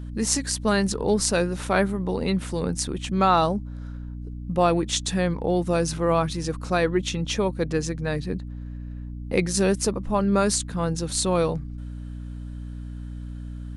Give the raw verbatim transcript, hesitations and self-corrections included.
This explains also the favourable influence which marl, by which term all those varieties of clay rich in chalk are designated, exerts upon most kinds of soil.